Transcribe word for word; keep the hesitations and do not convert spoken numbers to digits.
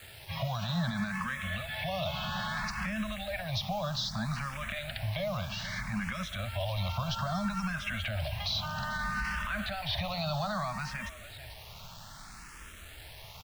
poured in in that great Luke flood. And a little later in sports, things are looking bearish in Augusta following the first round of the Masters tournaments. I'm Tom Skilling in the Weather Office. It's